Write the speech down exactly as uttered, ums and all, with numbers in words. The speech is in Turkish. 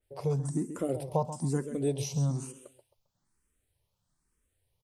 Kredi kartı patlayacak mı diye düşünüyoruz.